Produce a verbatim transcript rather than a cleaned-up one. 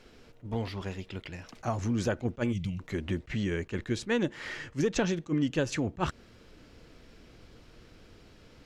Bonjour Éric Leclerc. Alors vous nous accompagnez donc depuis quelques semaines. Vous êtes chargé de communication au parc